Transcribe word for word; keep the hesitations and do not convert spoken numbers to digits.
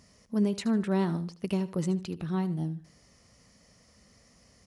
When they turned round, the gap was empty behind them.